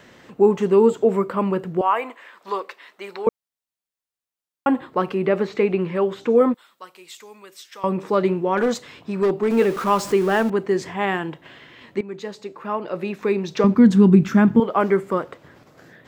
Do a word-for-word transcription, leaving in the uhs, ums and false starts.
Woe to those overcome with wine. Look, the Lord like a devastating hailstorm, like a storm with strong flooding waters. He will bring it across the land with his hand. The majestic crown of Ephraim's drunkards will be trampled underfoot.